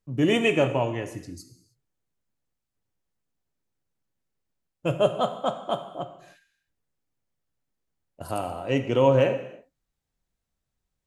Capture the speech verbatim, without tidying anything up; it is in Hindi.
बिलीव नहीं कर पाओगे ऐसी चीज को। हाँ, एक ग्रोह है